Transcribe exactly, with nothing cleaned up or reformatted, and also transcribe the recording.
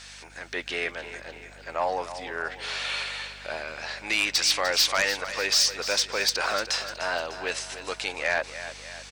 and Big Game and, and, and all of your uh, needs as far as finding the place, the best place to hunt, uh, with looking at